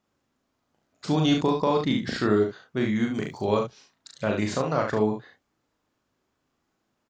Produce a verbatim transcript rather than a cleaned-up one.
朱尼伯高地是位于美国亚利桑那州